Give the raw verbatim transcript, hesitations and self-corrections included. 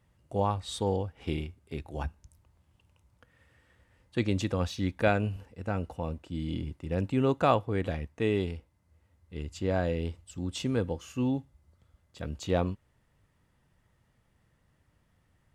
我所下的愿。最近这段时间，会当看见伫咱长老教会内底，诶，遮个资深的牧师，渐渐